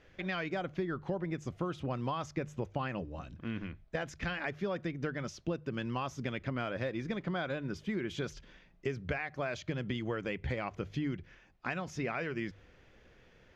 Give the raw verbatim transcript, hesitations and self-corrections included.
now you got to figure Corbin gets the first one, Moss gets the final one. Mm-hmm. That's kind. I feel like they, they're going to split them, and Moss is going to come out ahead. He's going to come out ahead in this feud. It's just, is Backlash going to be where they pay off the feud? I don't see either of these